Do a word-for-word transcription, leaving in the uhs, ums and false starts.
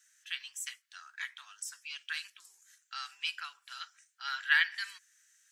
training set uh, at all. So we are trying to uh, make out a, a random